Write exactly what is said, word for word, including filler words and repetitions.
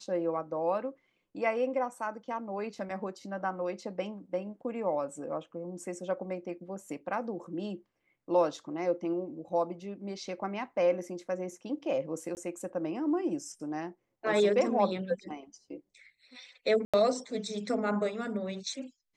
e eu adoro. E aí é engraçado que à noite, a minha rotina da noite é bem, bem curiosa. Eu acho que eu não sei se eu já comentei com você. Para dormir, lógico, né? Eu tenho o hobby de mexer com a minha pele, assim, de fazer skincare. Você, eu sei que você também ama isso, né? É Ah, eu super também, hobby amiga. pra gente. Eu gosto de tomar banho à noite.